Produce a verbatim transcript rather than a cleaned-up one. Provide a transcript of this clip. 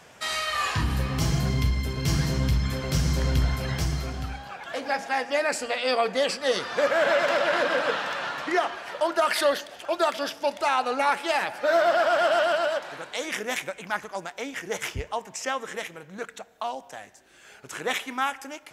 Ik ben vrijwilligster bij Euro Disney. Ja, omdat ik zo, omdat ik zo spontaan een laagje heb. Dat één gerechtje, ik maakte ook al maar één gerechtje. Altijd hetzelfde gerechtje, maar het lukte altijd. Het gerechtje maakte ik